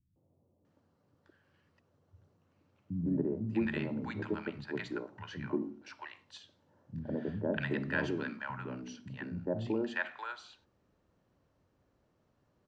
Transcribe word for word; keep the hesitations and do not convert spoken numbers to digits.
Tindré vuit elements d'aquesta població escollits. En aquest cas podem veure doncs, que hi ha cinc cercles,